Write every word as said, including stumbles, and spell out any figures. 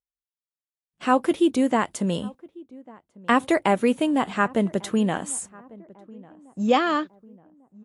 How could he do that to me? After everything that happened between us. Yeah.